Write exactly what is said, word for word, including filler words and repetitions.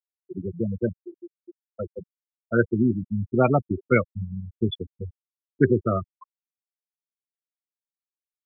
Adesso qui non si parla più, però questo, questo sta